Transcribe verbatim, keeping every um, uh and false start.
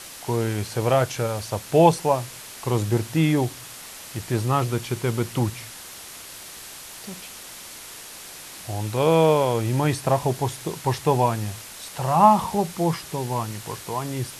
koji se vraća sa posla kroz birtiju i ti znaš da će tebe tući. Onda ima i strahopoštovanje. Strahopoštovanje, poštovanje i